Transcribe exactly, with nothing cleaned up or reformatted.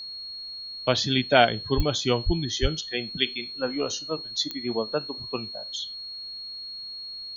Facilitar informació en condicions que impliquin la violació del principi d'igualtat d'oportunitats.